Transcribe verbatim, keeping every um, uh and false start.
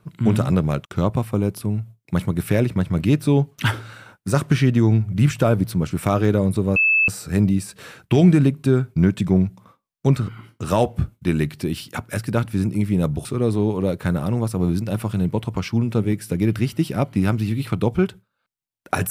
Mhm. Unter anderem halt Körperverletzung, manchmal gefährlich, manchmal geht so. Sachbeschädigung, Diebstahl, wie zum Beispiel Fahrräder und sowas, Handys, Drogendelikte, Nötigung und Raubdelikte. Ich habe erst gedacht, wir sind irgendwie in der Buchs oder so oder keine Ahnung was, aber wir sind einfach in den Bottroper Schulen unterwegs. Da geht es richtig ab. Die haben sich wirklich verdoppelt. Als